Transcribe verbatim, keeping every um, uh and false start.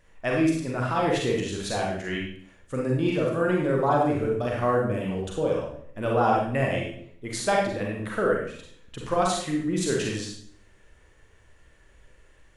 at least in the higher stages of savagery, from the need of earning their livelihood by hard manual toil, and allowed, nay, expected and encouraged, to prosecute researches